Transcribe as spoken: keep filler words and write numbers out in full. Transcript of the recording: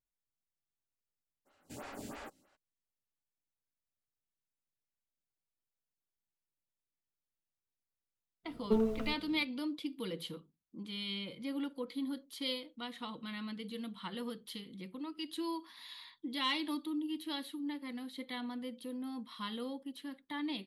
দেখো, এটা তুমি একদম ঠিক বলেছো যে যেগুলো কঠিন হচ্ছে বা সহ মানে আমাদের জন্য ভালো হচ্ছে, যে কোনো কিছু যাই নতুন কিছু আসুক না কেন সেটা আমাদের জন্য ভালো কিছু একটা আনে,